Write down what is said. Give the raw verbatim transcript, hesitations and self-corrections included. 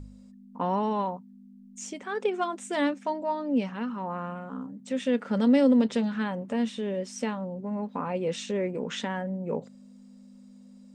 哦，其他地方自然风光也还好啊，就是可能没有那么震撼，但是像温哥华也是有山有